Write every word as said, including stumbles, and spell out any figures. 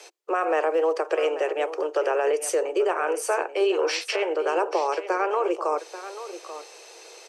Mamma era venuta a prendermi appunto dalla lezione di danza e io uscendo dalla porta non ricordo